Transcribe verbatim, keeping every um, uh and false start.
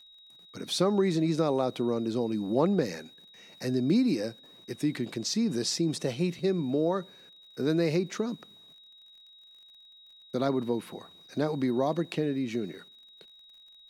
But if some reason he's not allowed to run, there's only one man. And the media, if you can conceive this, seems to hate him more than they hate Trump, that I would vote for. And that would be Robert Kennedy Junior